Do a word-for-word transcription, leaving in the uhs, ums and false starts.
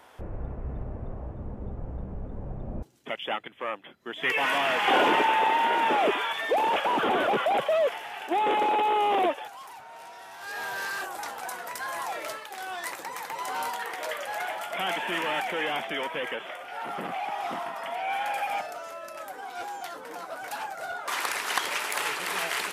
Touchdown confirmed. We're safe on Mars. Time to see where our curiosity will take us.